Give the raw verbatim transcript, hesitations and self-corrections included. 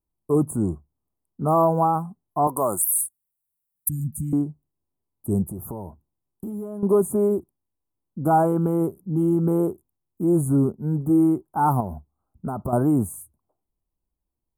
one n'ọnwa Ọgọst twenty twenty-four. Ihe ngosi ga-eme n'ime izu ndị ahụ na Paris,